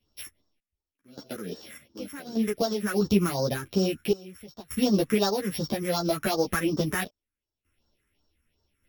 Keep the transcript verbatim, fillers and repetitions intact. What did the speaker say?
¿Qué saben de cuál es la última hora? ¿Qué, qué se está haciendo? ¿Qué labores se están llevando a cabo para intentar